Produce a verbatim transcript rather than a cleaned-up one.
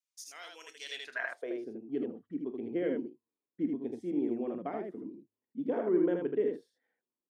Now I want to get into that space and, you know, people can hear me. People can see me and want to buy from me. You got to remember this.